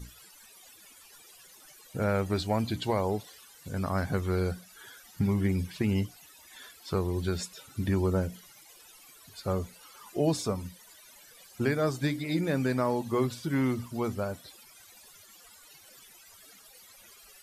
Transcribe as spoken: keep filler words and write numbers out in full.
uh, verse one to twelve, and I have a moving thingy, so we'll just deal with that. So, awesome. Let us dig in, and then I'll go through with that.